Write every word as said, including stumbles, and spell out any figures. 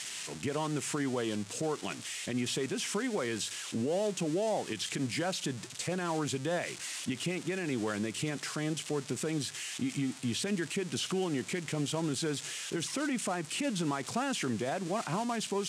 Get on the freeway in Portland, and you say, this freeway is wall to wall. It's congested ten hours a day. You can't get anywhere, and they can't transport the things. You, you, you send your kid to school, and your kid comes home and says, there's thirty-five kids in my classroom, Dad. What, how am I supposed